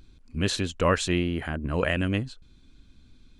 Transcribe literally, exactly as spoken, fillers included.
Missus Darcy had no enemies?